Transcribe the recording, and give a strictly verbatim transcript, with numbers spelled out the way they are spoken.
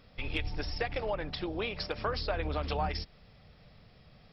It's the second one in two weeks. The first sighting was on July sixth.